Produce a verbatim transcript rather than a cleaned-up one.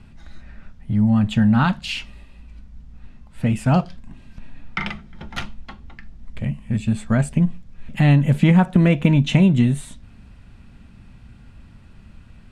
You want your notch face up. Okay, it's just resting. And if you have to make any changes,